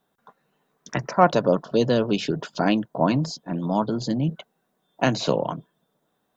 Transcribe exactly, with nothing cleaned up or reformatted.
I thought about whether we should find coins and models in it, and so on.